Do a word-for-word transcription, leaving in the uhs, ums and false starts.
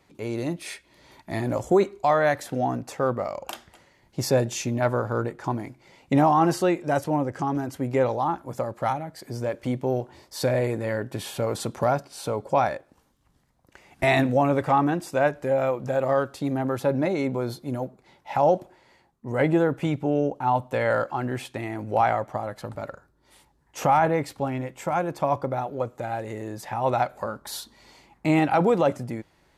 eight inch, and a Hoyt R X one Turbo. He said she never heard it coming. You know, honestly, that's one of the comments we get a lot with our products, is that people say they're just so suppressed, so quiet. And one of the comments that uh, that our team members had made was, you know, help regular people out there understand why our products are better. Try to explain it. Try to talk about what that is, how that works. And I would like to do